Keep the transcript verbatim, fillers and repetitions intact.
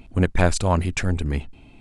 When it passed on, he turned to me.